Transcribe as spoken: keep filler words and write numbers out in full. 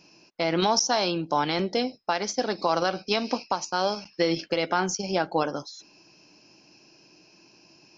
hermosa e imponente, parece recordar tiempos pasados de discrepancias y acuerdos.